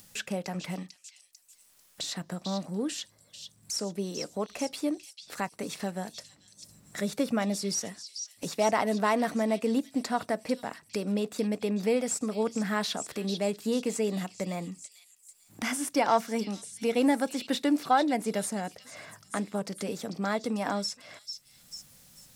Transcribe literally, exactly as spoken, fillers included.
keltern können. Chaperon Rouge? So wie Rotkäppchen? Fragte ich verwirrt. Richtig, meine Süße. Ich werde einen Wein nach meiner geliebten Tochter Pippa, dem Mädchen mit dem wildesten roten Haarschopf, den die Welt je gesehen hat, benennen. Das ist ja aufregend. Verena wird sich bestimmt freuen, wenn sie das hört, antwortete ich und malte mir aus: